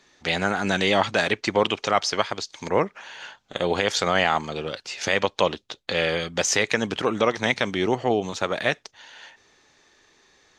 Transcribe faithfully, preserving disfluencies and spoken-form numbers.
يعني انا انا ليا واحده قريبتي برضو بتلعب سباحه باستمرار، آه، وهي في ثانويه عامه دلوقتي، فهي بطلت. آه، بس هي كانت بتروح لدرجه ان هي كان بيروحوا مسابقات